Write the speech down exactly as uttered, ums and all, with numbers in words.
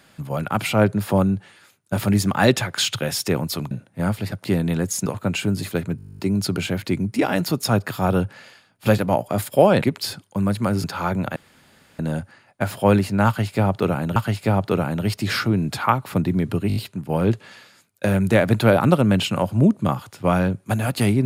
wollen. Abschalten von, äh, von diesem Alltagsstress, der uns umgibt. Ja, vielleicht habt ihr in den letzten auch ganz schön, sich vielleicht mit Dingen zu beschäftigen, die einen zurzeit gerade vielleicht aber auch erfreuen gibt. Und manchmal ist es in Tagen eine erfreuliche Nachricht gehabt oder eine Nachricht gehabt oder einen richtig schönen Tag, von dem ihr berichten wollt, ähm, der eventuell anderen Menschen auch Mut macht, weil man hört ja jeden